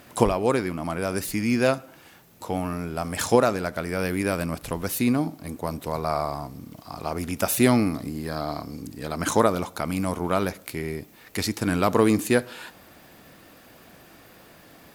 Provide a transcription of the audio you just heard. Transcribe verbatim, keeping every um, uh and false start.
colabore de una manera decidida con la mejora de la calidad de vida de nuestros vecinos en cuanto a la, a la habilitación y a, y a la mejora de los caminos rurales que, que existen en la provincia.